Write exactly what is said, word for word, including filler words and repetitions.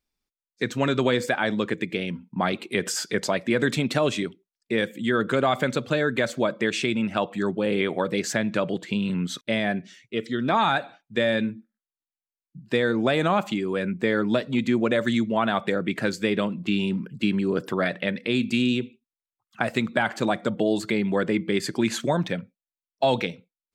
It's one of the ways that I look at the game, Mike. It's it's like the other team tells you, if you're a good offensive player, guess what? They're shading help your way, or they send double teams. And if you're not, then they're laying off you and they're letting you do whatever you want out there because they don't deem deem you a threat. And A D, I think back to like the Bulls game where they basically swarmed him all game.